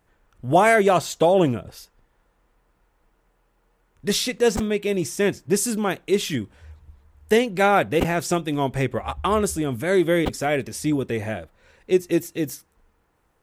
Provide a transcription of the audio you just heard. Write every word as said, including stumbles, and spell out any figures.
Why are y'all stalling us? This shit doesn't make any sense. This is my issue. Thank God they have something on paper. I, honestly, I'm very, very excited to see what they have. It's, it's, it's,